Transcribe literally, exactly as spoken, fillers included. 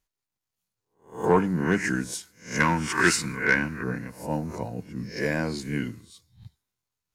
Gordon Richards joins Chris and the band during a phone call to Jazz News.